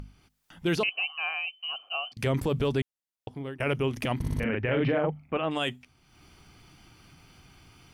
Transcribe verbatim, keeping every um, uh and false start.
There's Gunpla building who learned how to build Gunpla in a dojo, but I'm like,